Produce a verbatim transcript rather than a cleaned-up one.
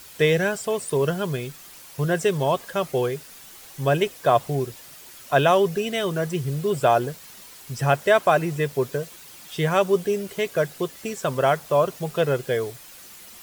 तेरहं सौ सोरहं में हुन जे मौत खां पोइ मलिक काफूर, अलाउद्दीन ऐं उन जी हिंदू ज़ाल झात्यापाली जे पुट शिहाबुद्दीन खे कठपुतली सम्राट तौरु मुक़ररु कयो।